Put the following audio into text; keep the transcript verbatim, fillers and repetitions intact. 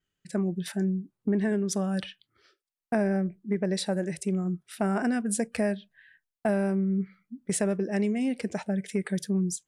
يهتموا بالفن من هن وصغار بيبلش هذا الاهتمام. فأنا بتذكر بسبب الأنمي كنت أحضر كتير كرتونز،